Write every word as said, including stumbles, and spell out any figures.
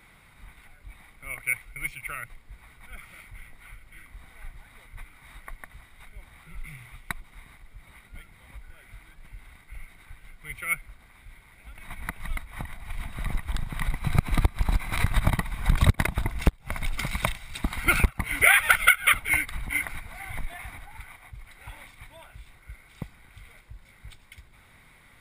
Oh, okay. At least you're trying. We can try.